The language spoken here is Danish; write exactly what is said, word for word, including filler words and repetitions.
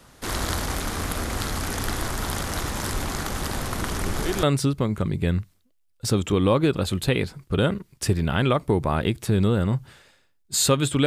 På et eller andet tidspunkt kom igen. Så hvis du har logget et resultat på den, til din egen logbog bare, ikke til noget andet, så hvis du